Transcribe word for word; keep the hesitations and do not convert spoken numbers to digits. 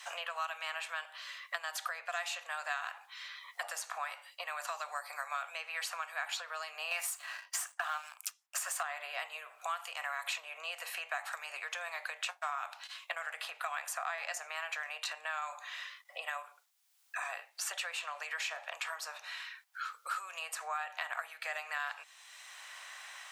need a lot of management, and that's great, but I should know that at this point, you know, with all the working remote. Maybe you're someone who actually really needs um, society, and you want the interaction, you need the feedback from me that you're doing a good job in order to keep going. So I, as a manager, need to know, you know, uh, situational leadership in terms of who needs what, and are you getting that?